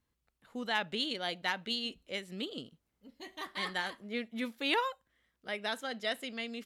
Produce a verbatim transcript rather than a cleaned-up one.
who that be. Like, that be is me. And that, you, you feel? Like, that's what Jesse made me